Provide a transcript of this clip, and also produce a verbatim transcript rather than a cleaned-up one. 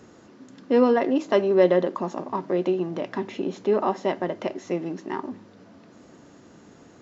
We will likely study whether the cost of operating in that country is still offset by the tax savings now.